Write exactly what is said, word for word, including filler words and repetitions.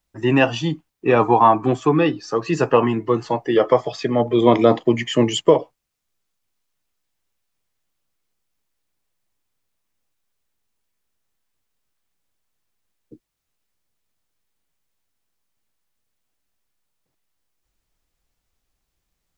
de l'énergie et avoir un bon sommeil. Ça aussi, ça permet une bonne santé. Il n'y a pas forcément besoin de l'introduction du sport.